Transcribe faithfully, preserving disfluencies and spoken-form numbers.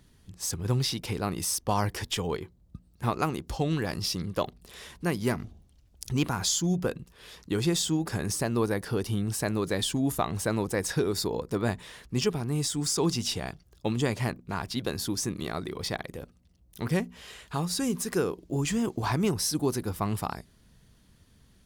什么东西可以让你 spark joy， 好，让你怦然心动？那一样，你把书本，有些书可能散落在客厅，散落在书房，散落在厕所，对不对？你就把那些书收集起来，我们就来看哪几本书是你要留下来的。OK， 好，所以这个我觉得我还没有试过这个方法。